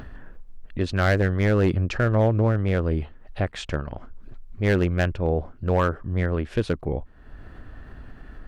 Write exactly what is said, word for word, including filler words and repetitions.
is neither merely internal nor merely external, merely mental nor merely physical.